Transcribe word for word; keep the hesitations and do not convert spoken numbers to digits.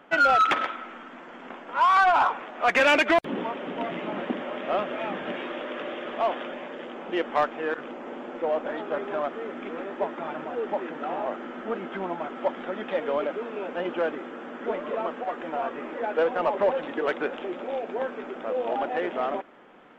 I'll get on the group. Huh? Oh. See you parked here. Go out there and start telling him, get the fuck out of my fucking car. What are you doing on my fucking car? You can't go in there. Now you try to, you ain't getting my fucking I D. Every time I approach him, you do like this. I'll pull my taser on him.